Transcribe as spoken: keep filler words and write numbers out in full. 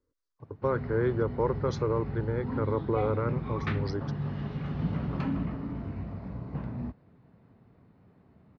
El pa que ella porta serà el primer que arreplegaran els músics.